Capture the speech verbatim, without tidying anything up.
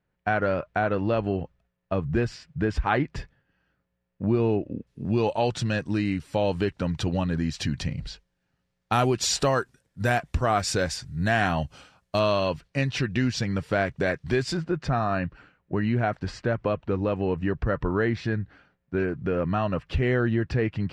at a at a level of this this height will will ultimately fall victim to one of these two teams. I would start that process now of introducing the fact that this is the time where you have to step up the level of your preparation, the the amount of care you're taking